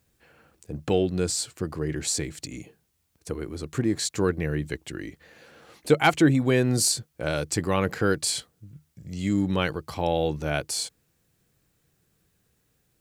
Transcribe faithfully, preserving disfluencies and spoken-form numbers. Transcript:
and boldness for greater safety. So it was a pretty extraordinary victory. So after he wins uh, Tigranokerт, you might recall that